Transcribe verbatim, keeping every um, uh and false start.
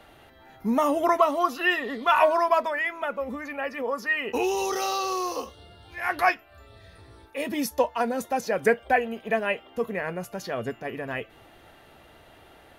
まほろば欲しい。まほろばと閻魔と藤内地欲しい。ほらー、来い。恵比寿とアナスタシア絶対にいらない。特にアナスタシアは絶対いらない。